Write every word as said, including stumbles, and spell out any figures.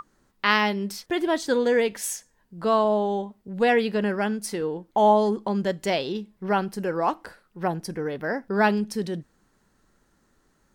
And pretty much the lyrics go, where are you gonna run to? All on the day, run to the rock, run to the river, run to the